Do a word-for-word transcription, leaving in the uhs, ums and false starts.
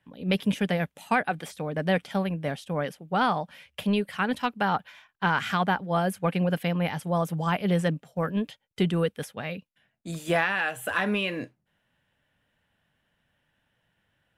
making sure they are part of the story, that they're telling their story as well. Can you kind of talk about uh, how that was working with a family, as well as why it is important to do it this way? Yes. I mean,